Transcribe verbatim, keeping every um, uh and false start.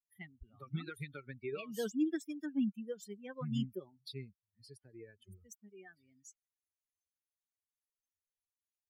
ejemplo. dos mil doscientos veintidós. El dos mil doscientos veintidós sería bonito. Sí, ese estaría chulo. Este estaría bien, sí.